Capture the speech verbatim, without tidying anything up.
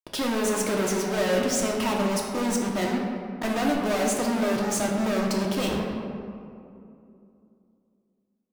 King was as good as his word, so Kavin was pleased with him, and then it was that he made himself known to the king.